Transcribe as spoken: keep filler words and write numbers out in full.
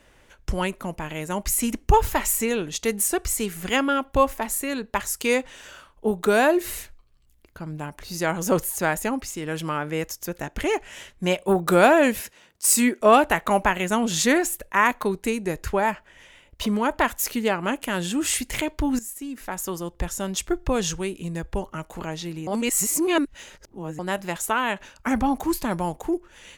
point de comparaison. Puis c'est pas facile, je te dis ça, puis c'est vraiment pas facile parce que au golf, comme dans plusieurs autres situations, puis c'est là je m'en vais tout de suite après, mais au golf, tu as ta comparaison juste à côté de toi. Puis moi, particulièrement, quand je joue, je suis très positive face aux autres personnes. Je peux pas jouer et ne pas encourager les autres. Mais si mon adversaire, un bon coup, c'est un bon coup.